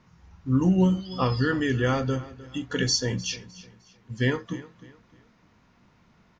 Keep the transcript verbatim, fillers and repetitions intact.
Lua avermelhada e crescente, vento